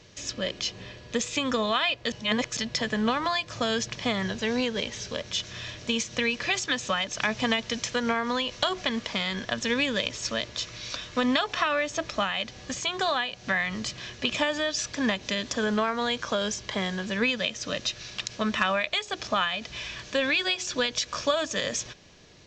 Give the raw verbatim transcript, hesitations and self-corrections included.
switch. The single light is connected to the normally closed pin of the relay switch. These three Christmas lights are connected to the normally open pin of the relay switch. When no power is applied, the single light burns because it is connected to the normally closed pin of the relay switch. When power is applied, the relay switch closes